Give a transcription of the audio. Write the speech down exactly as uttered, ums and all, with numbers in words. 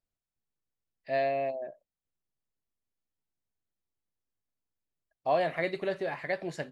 اه اه يعني الحاجات دي كلها بتبقى حاجات مسجله